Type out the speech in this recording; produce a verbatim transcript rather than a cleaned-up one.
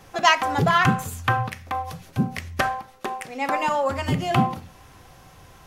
Back to my box. We never know what we're gonna do.